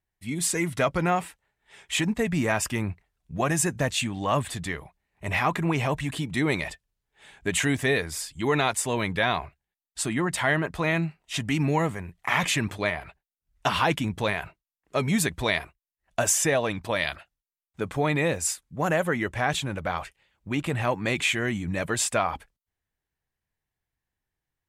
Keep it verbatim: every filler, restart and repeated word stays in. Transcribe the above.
Have you saved up enough? Shouldn't they be asking, what is it that you love to do, and how can we help you keep doing it? The truth is, you are not slowing down, so your retirement plan should be more of an action plan, a hiking plan, a music plan, a sailing plan. The point is, whatever you're passionate about, we can help make sure you never stop.